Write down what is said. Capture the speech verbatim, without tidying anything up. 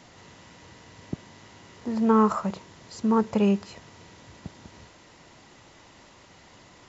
знахарь смотреть